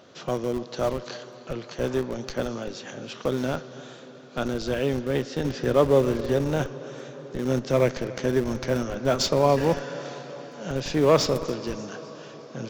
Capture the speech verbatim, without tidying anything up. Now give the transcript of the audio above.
فضل ترك الكذب وإن كان مازحا. مش قلنا أنا زعيم بيت في ربض الجنة لمن ترك الكذب وإن كان مازحا. لا، صوابه في وسط الجنة، يعني